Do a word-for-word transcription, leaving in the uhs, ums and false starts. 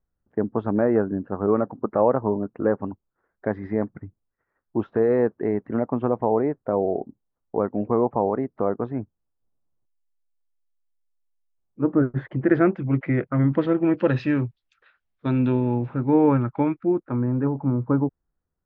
tiempos a medias, mientras juego en la computadora, juego en el teléfono, casi siempre. ¿Usted eh, tiene una consola favorita o, o algún juego favorito, algo así? No, pues qué interesante, porque a mí me pasa algo muy parecido. Cuando juego en la compu, también dejo como un juego